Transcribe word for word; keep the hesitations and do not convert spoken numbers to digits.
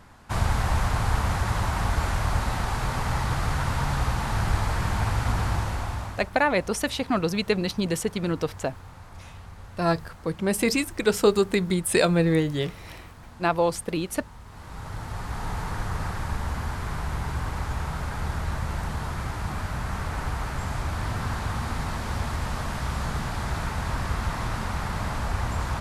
Tak právě to se všechno dozvíte v dnešní desetiminutovce. Tak pojďme si říct, kdo jsou to ty býci a medvědi. Na Wall Street se